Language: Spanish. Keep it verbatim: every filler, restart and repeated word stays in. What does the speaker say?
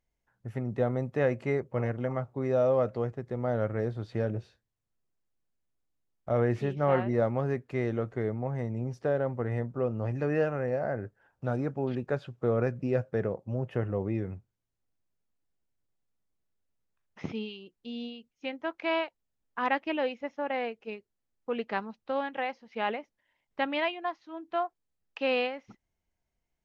Definitivamente hay que ponerle más cuidado a todo este tema de las redes sociales. A veces Sí, nos ¿sabes? olvidamos de que lo que vemos en Instagram, por ejemplo, no es la vida real. Nadie publica sus peores días, pero muchos lo viven. Sí, y siento que ahora que lo dices sobre que publicamos todo en redes sociales, también hay un asunto que es